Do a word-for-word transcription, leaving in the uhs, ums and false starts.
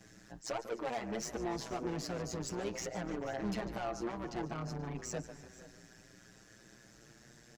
So I think what I miss the most about Minnesota is there's lakes everywhere, ten thousand, over ten thousand lakes.